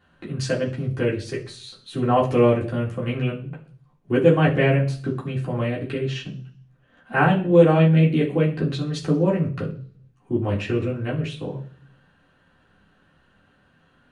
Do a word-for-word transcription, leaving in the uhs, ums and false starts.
in seventeen thirty-six, soon after our return from England, whither my parents took me for my education, and where I made the acquaintance of Mister Warrington, whom my children never saw.